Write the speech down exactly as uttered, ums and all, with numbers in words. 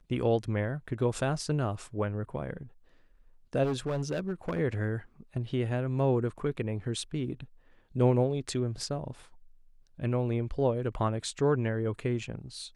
The old mare could go fast enough when required. That is, when Zeb required her, and he had a mode of quickening her speed, known only to himself, and only employed upon extraordinary occasions.